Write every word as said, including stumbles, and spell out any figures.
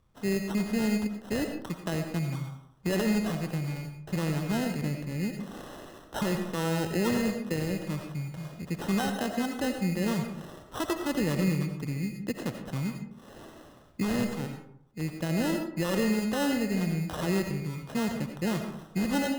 그 방송은 그때 직사했었나. 여름이 가기 전에 들어야 할 노래들. 벌써 오월째 되었습니다. 이제 주말까지 함께 할 텐데요. 하도 하도 여름 음악들이 끝이 없죠. 일부 일단은 여름을 떠올리게 하는 가요들로 채워드렸고요. 이번엔